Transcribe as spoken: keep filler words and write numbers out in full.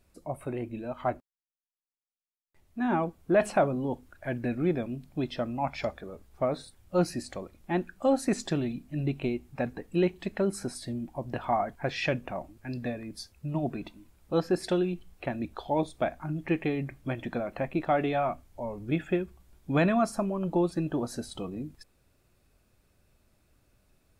of a regular heartbeat. Now let's have a look at the rhythm which are not shockable. First, asystole. An asystole indicates that the electrical system of the heart has shut down and there is no beating. Asystole can be caused by untreated ventricular tachycardia or V Fib. Whenever someone goes into asystole,